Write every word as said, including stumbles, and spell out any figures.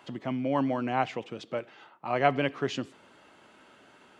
to become more and more natural to us. But like I've been a Christian